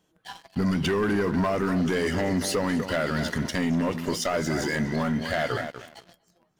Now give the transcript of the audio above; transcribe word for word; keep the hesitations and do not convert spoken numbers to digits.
The majority of modern-day home sewing patterns contain multiple sizes in one pattern.